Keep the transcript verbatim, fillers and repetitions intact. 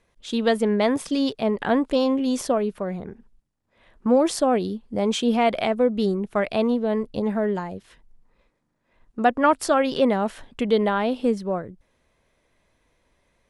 She was immensely and unfeignedly sorry for him, more sorry than she had ever been for anyone in her life, but not sorry enough to deny his word.